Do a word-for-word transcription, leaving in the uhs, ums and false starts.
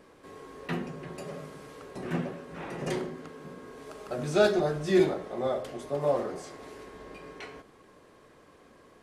Обязательно отдельно она устанавливается.